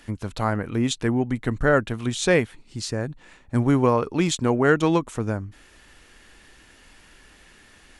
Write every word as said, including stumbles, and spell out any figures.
length of time at least, they will be comparatively safe, he said, and we will at least know where to look for them.